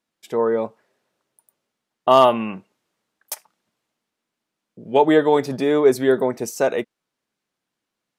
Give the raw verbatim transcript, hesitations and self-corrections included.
tutorial. Um, what we are going to do is we are going to set a